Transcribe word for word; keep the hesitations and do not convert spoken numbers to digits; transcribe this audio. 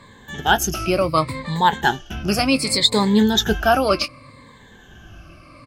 двадцать первого марта. Вы заметите, что он немножко короче.